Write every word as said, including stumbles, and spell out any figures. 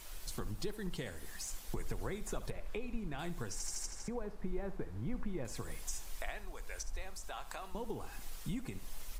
from different carriers with rates up to eighty-nine percent U S P S and U P S rates. And with the Stamps dot com mobile app, you can